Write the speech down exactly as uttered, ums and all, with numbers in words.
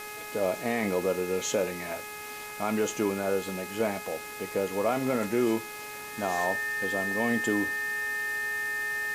uh, angle that it is setting at. I'm just doing that as an example, because what I'm going to do now is I'm going to